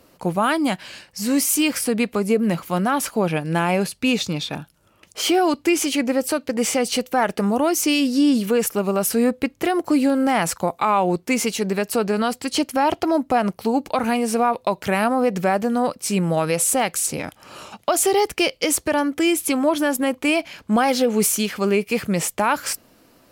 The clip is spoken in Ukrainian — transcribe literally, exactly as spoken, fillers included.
спілкування, з усіх собі подібних вона, схоже, найуспішніша. Ще у тисяча дев'ятсот п'ятдесят четвертому році їй висловила свою підтримку ЮНЕСКО, а у тисяча дев'ятсот дев'яносто четвертому Пен-клуб організував окремо відведену цій мові секцію. Осередки есперантистів можна знайти майже в усіх великих містах